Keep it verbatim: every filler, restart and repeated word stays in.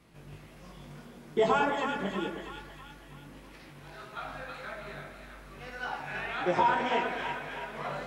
बिहार में भी घटी है। बिहार में